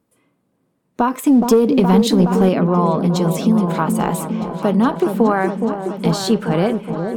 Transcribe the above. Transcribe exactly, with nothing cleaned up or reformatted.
Boxing did eventually play a role in Jill's healing process, but not before, as she put it,